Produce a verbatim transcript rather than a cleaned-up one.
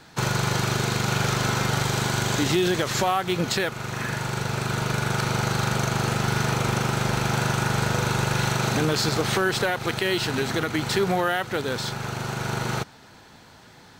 He's using a fogging tip. And this is the first application. There's going to be two more after this.